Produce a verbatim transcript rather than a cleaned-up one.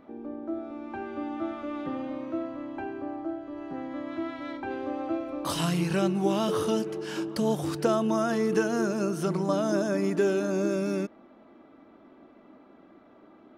Қайран уақыт тоқтамайды, зырлайды.